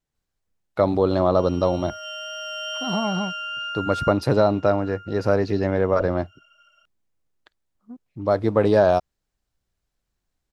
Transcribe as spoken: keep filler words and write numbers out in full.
कम बोलने वाला बंदा हूँ मैं। हाँ हाँ हाँ। तू बचपन से जानता है मुझे, ये सारी चीज़ें मेरे बारे में। बाकी बढ़िया है।